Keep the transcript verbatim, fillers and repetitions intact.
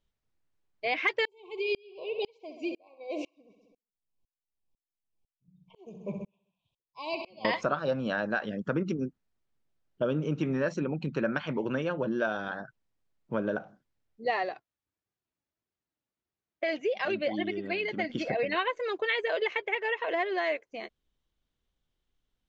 يعني حتى مثلا حد يجي يقول بلاش تهزيق انا كده هو اخر. بصراحه يعني آه، لا يعني، طب انت من طب انت انت من الناس اللي ممكن تلمحي باغنيه ولا ولا لا؟ لا لا، تلزيق قوي ب... انت انا بالنسبه لي ده انت مالكيش تلزيق في قوي، الحاجات. لما مثلا ما اكون عايزه اقول لحد حاجه اروح اقولها له دايركت يعني.